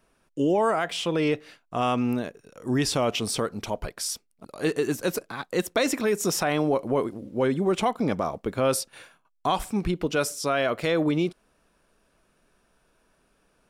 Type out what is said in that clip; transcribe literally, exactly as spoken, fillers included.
or actually um, research on certain topics. It's it's it's basically it's the same what, what what you were talking about, because often people just say, okay, we need